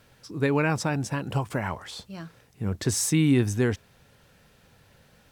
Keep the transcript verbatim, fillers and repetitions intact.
They went outside and sat and talked for hours. Yeah. You know, to see if there's